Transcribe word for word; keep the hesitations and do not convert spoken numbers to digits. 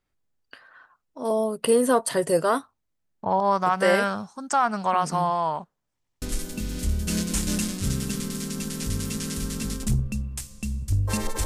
어, 개인 사업 잘 돼가? 어, 어때? 나는 혼자 하는 응, 응. 거라서